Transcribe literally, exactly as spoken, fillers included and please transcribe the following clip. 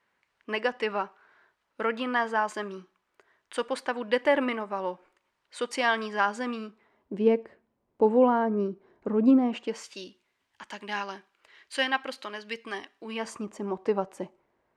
Negativa. Rodinné zázemí. Co postavu determinovalo? Sociální zázemí, věk, povolání, rodinné štěstí a tak dále. Co je naprosto nezbytné, ujasnit si motivaci.